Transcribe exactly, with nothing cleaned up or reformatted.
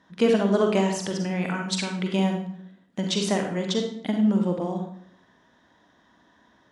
given a little gasp as Mary Armstrong began. Then she sat rigid and immovable.